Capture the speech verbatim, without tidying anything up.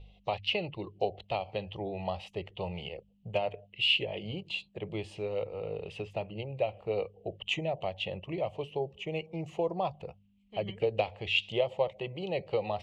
pacientul opta pentru mastectomie, dar și aici trebuie să, să stabilim dacă opțiunea pacientului a fost o opțiune informată. Adică dacă știa foarte bine că